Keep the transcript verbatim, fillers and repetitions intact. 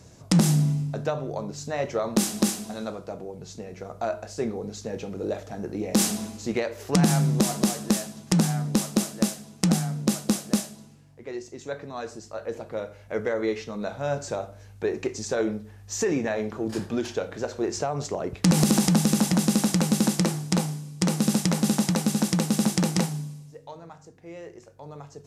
a double on the snare drum, and another double on the snare drum, uh, a single on the snare drum with the left hand at the end. So you get flam, right, right, left, flam, right, right, left, flam, right, right, left. Again, it's, it's recognised as, as like a, a variation on the Herta, but it gets its own silly name called the Bluster, because that's what it sounds like. Is it onomatopoeia? Is it onomatopoeia?